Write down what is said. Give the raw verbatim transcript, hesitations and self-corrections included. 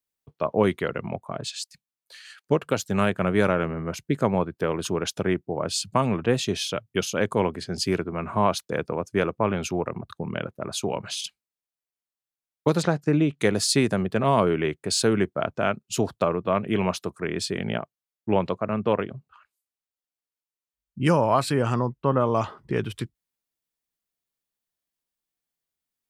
tota, oikeudenmukaisesti. Podcastin aikana vierailemme myös pikamuotiteollisuudesta riippuvaisessa Bangladeshissa, jossa ekologisen siirtymän haasteet ovat vielä paljon suuremmat kuin meillä täällä Suomessa. Voitaisiin lähteä liikkeelle siitä, miten A Y-liikkeessä ylipäätään suhtaudutaan ilmastokriisiin ja luontokadon torjuntaan. Joo, asiahan on todella tietysti